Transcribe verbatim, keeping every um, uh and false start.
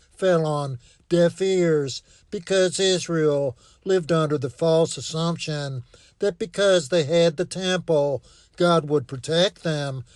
fell on deaf ears because Israel lived under the false assumption that because they had the temple, God would protect them